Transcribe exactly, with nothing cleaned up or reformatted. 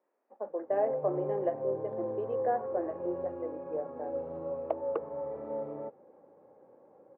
Las facultades combinan las ciencias empíricas con las ciencias religiosas.